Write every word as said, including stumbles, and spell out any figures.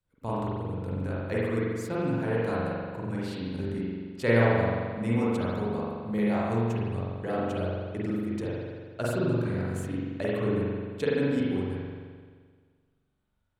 ꯄꯥꯡꯊꯣꯛꯄ ꯃꯇꯝꯗ ꯑꯩꯈꯣꯏ ꯁꯝꯅ ꯍꯥꯏꯔꯀꯥꯟꯗ ꯀꯨꯝꯍꯩꯁꯤꯡ ꯑꯗꯨꯗꯤ ꯆꯩꯔꯥꯎꯕ, ꯅꯤꯉꯣꯜ ꯆꯥꯛꯀꯧꯕ, ꯃꯦꯔꯥ ꯍꯧꯆꯣꯡꯕ, ꯔꯝꯖꯥꯟ, ꯏꯗꯨꯜ ꯐꯤꯇꯔ ꯑꯁꯨꯝꯕ ꯀꯌꯥ ꯑꯁꯤ ꯑꯩꯈꯣꯏꯅ ꯆꯠꯅꯕꯤ ꯑꯣꯏꯅ